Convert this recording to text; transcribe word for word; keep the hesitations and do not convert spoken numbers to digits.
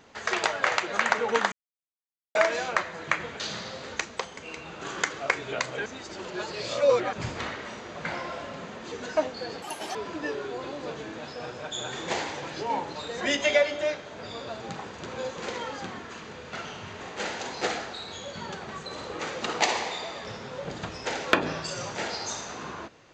huit égalité.